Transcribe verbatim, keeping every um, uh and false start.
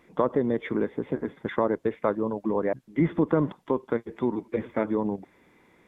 Toate meciurile să se desfășoare pe stadionul Gloria. Disputăm tot turul pe stadionul